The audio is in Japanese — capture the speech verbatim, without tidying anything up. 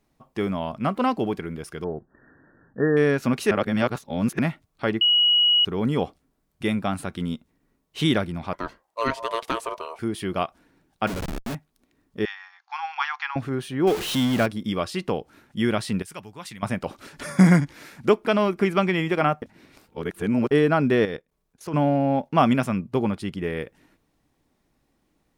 っていうのはなんとなく覚えてるんですけど、えー、その季節の楽園目明かす温泉ね入りする鬼を玄関先に柊の旗風習があるんですね。えー、この魔除けの風習を柊イワシというらしいんですが、僕は知りませんとどっかのクイズ番組で見たかなって、えー、なんでそのまあ皆さんどこの地域で